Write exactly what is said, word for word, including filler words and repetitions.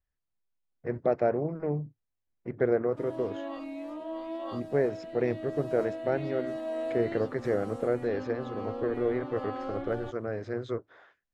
empatar uno y perder los otros dos. Y pues, por ejemplo, contra el Español, que creo que se van otra vez de descenso, no me acuerdo bien, pero creo que están otra vez en zona de descenso.